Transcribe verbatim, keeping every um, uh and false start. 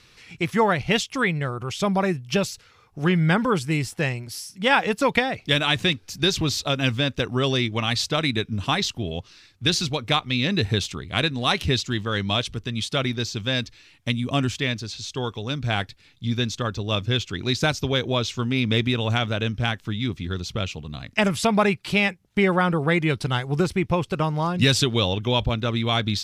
If you're a history nerd or somebody that just remembers these things, yeah, it's okay. And I think this was an event that really, when I studied it in high school, this is what got me into history. I didn't like history very much, but then you study this event and you understand its historical impact, you then start to love history. At least that's the way it was for me. Maybe it'll have that impact for you if you hear the special tonight. And if somebody can't be around a radio tonight, will this be posted online? Yes, it will. It'll go up on W I B C.